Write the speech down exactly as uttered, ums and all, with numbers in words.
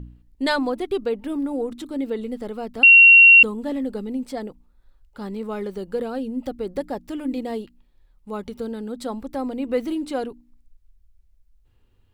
నా మొదటి బెడ్రూమ్ను ఊడ్చుకొని వెళ్ళిన తర్వాత దొంగలను గమనించాను, కానీ వాళ్ళ దగ్గర ఇంత పెద్ద కత్తులుండినాయి. వాటితో నన్ను చంపుతామని బెదిరించారు.